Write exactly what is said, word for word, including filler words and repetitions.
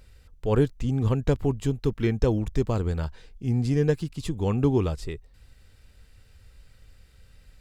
পরের তিন ঘন্টা পর্যন্ত প্লেনটা উড়তে পারবে না। ইঞ্জিনে নাকি কিছু গণ্ডগোল আছে।